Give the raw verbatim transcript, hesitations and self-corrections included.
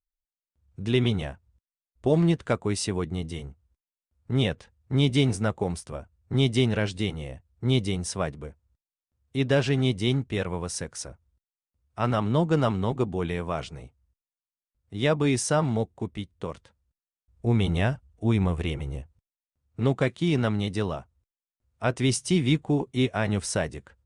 Для меня. Помнит, какой сегодня день. Нет, не день знакомства, не день рождения, не день свадьбы. И даже не день первого секса. А намного-намного более важный. Я бы и сам мог купить торт. У меня уйма времени. Ну какие на мне дела? Отвезти Вику и Аню в садик,